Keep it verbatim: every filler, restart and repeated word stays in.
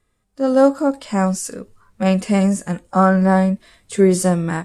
The local council maintains an online tourism map.